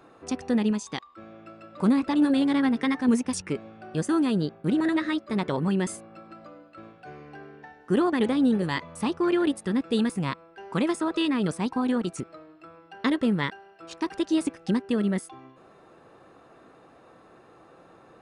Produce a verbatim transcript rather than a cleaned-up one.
着となりました。このあたりの銘柄はなかなか難しく、予想外に売り物が入ったなと思います。グローバルダイニングは最高料率となっていますが、これは想定内の最高料率。アルペンは比較的安く決まっております。